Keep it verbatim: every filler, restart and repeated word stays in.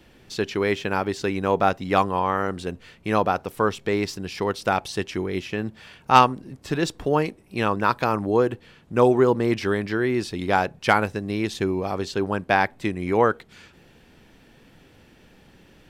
situation. Obviously, you know about the young arms and you know about the first base and the shortstop situation. Um, to this point, you know, knock on wood, no real major injuries. You got Jonathan Niese, who obviously went back to New York.